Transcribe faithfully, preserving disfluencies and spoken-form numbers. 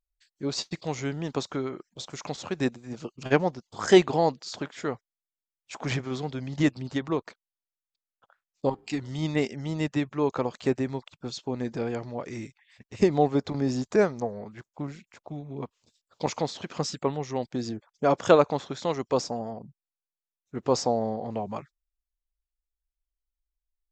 Et aussi quand je mine, parce que, parce que je construis des, des- vra- vraiment de très grandes structures. Du coup, j'ai besoin de milliers de milliers de blocs. Donc, miner, miner des blocs alors qu'il y a des mobs qui peuvent spawner derrière moi et, et m'enlever tous mes items, non. Du coup, je- du coup, euh, quand je construis, principalement, je joue en paisible. Mais après la construction, je passe en, je passe en, en normal.